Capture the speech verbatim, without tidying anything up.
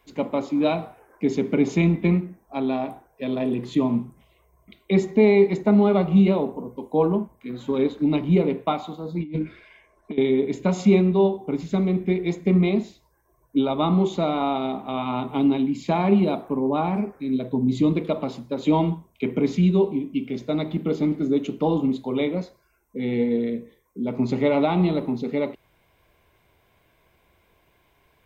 discapacidad que se presenten a la, a la elección. Este, esta nueva guía o protocolo, que eso es una guía de pasos a seguir, eh, está siendo precisamente este mes, la vamos a, a analizar y a aprobar en la comisión de capacitación que presido y, y que están aquí presentes, de hecho, todos mis colegas, eh, la consejera Dania, la consejera